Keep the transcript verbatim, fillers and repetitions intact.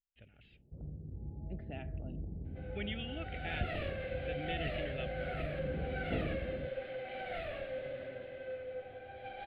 than us. Exactly. When you look at the mid and senior level,